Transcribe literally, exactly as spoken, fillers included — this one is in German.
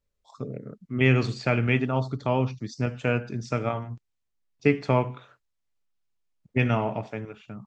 Auch, äh, mehrere soziale Medien ausgetauscht, wie Snapchat, Instagram, TikTok. Genau, auf Englisch, ja.